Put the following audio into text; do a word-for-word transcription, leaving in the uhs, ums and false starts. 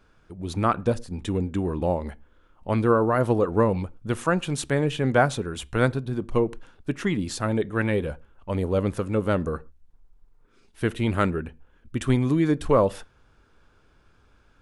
It was not destined to endure long. On their arrival at Rome, the French and Spanish ambassadors presented to the Pope the treaty signed at Granada on the eleventh of November, fifteen hundred, between Louis the Twelfth